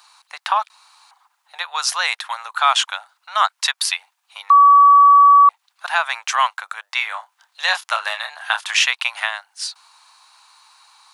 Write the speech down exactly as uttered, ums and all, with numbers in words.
They talked, and it was late when Lukashka, not tipsy, he but having drunk a good deal, left Olenin after shaking hands.